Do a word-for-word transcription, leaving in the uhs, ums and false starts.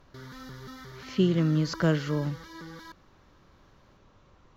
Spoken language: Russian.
фильм не скажу